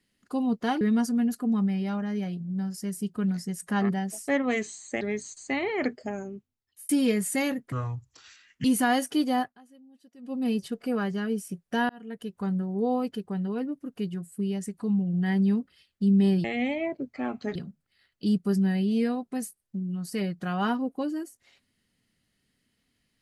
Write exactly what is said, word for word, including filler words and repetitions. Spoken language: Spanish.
como tal, vive más o menos como a media hora de ahí. No sé si conoces Ah, Caldas. pero es, pero es cerca. Sí, es cerca. No. Y sabes que ya hace mucho tiempo me ha dicho que vaya a visitarla, que cuando voy, que cuando vuelvo, porque yo fui hace como un año y medio. Cerca, pero Y pues no he ido, pues, no sé, trabajo, cosas.